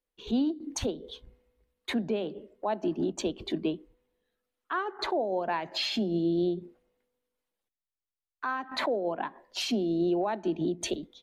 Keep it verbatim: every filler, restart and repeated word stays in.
he take today? What did he take today? Atora chi. Atora chi. What did he take?